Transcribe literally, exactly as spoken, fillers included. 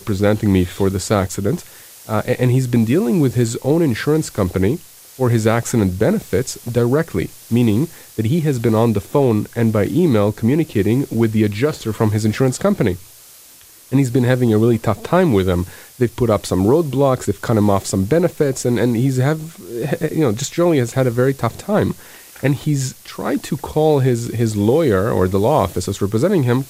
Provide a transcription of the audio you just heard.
representing me for this accident, uh, and he's been dealing with his own insurance company for his accident benefits directly, meaning that he has been on the phone and by email communicating with the adjuster from his insurance company. And he's been having a really tough time with them. They've put up some roadblocks, they've cut him off some benefits, and, and he's have, you know, just generally has had a very tough time. And he's tried to call his, his lawyer or the law office that's representing him